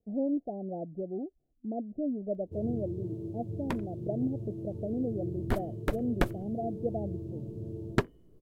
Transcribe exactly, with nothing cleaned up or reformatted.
ಹೂನ್ ಸಾಮ್ರಾಜ್ಯವು ಮಧ್ಯಯುಗದ ಕೊನೆಯಲ್ಲಿ ಅಸ್ಸಾಂನ ಬ್ರಹ್ಮಪುತ್ರ ಕಣಿವೆಯಲ್ಲಿದ್ದ ಒಂದು ಸಾಮ್ರಾಜ್ಯವಾಗಿತ್ತು.